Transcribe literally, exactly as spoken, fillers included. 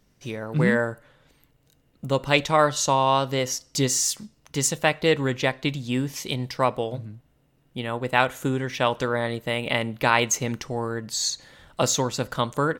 here, mm-hmm. where the Pytar saw this dis disaffected, rejected youth in trouble, mm-hmm. you know, without food or shelter or anything, and guides him towards a source of comfort.